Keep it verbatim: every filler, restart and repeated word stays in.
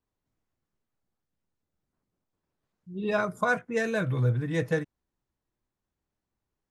Ya farklı yerler de olabilir. Yeter